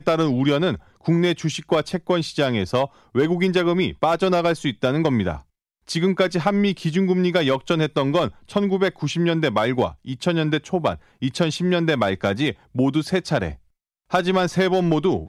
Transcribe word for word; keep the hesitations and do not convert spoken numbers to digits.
따른 우려는 국내 주식과 채권 시장에서 외국인 자금이 빠져나갈 수 있다는 겁니다. 지금까지 한미 기준금리가 역전했던 건 천구백구십 년대 말과 이천 년대 초반, 이천십 년대 말까지 모두 세 차례. 하지만 세 번 모두